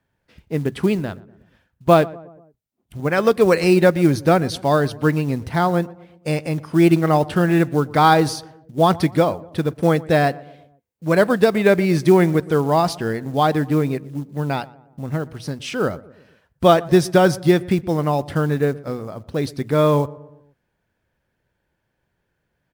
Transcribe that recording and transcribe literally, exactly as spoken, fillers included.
in between them. But when I look at what A E W has done as far as bringing in talent and, and creating an alternative where guys want to go, to the point that whatever W W E is doing with their roster and why they're doing it, we're not one hundred percent sure of. But this does give people an alternative, a, a place to go.